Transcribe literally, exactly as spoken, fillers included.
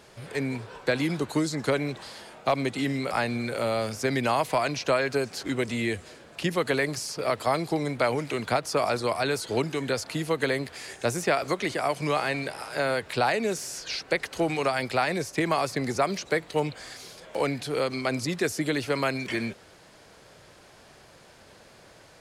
in Berlin begrüßen können, haben mit ihm ein äh, Seminar veranstaltet über die Kiefergelenkserkrankungen bei Hund und Katze, also alles rund um das Kiefergelenk. Das ist ja wirklich auch nur ein äh, kleines Spektrum oder ein kleines Thema aus dem Gesamtspektrum. Und äh, man sieht es sicherlich, wenn man den